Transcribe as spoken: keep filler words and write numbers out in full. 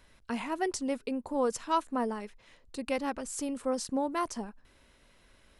I haven't lived in courts half my life to get up a scene for a small matter.